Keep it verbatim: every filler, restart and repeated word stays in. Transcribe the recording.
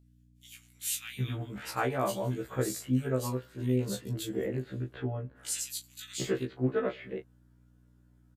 die Jugendfeier, um das Kollektive daraus zu nehmen, das Individuelle zu betonen. Ist das jetzt gut oder schlecht?